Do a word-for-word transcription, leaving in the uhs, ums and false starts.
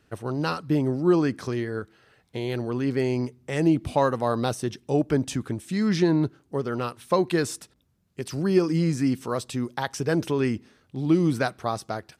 if we're not being really clear and we're leaving any part of our message open to confusion or they're not focused, it's real easy for us to accidentally lose that prospect